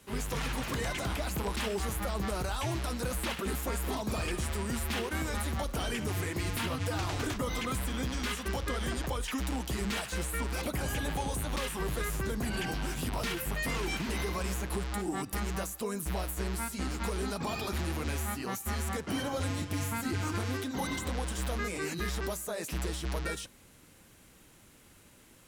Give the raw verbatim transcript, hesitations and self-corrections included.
В истоке куплета каждого, кто уже стал на раунд, а не рассопли фейспалм. Да, я чту историю этих баталий, но время идет даун. Ребята на стиле не лезут в баталии, не пачкают руки, иначе суд. Покрасили волосы в розовый, весит на минимум, ебануться в труд. Не говори за культуру, ты недостоин зваться эм си. Коли на батлах не выносил, стиль скопировали, не пизди. Намекин боди, что мочит штаны, лишь опасаясь летящей подачи.